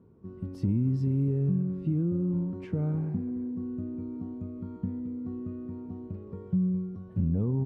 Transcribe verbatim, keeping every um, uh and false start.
It's easy if you try.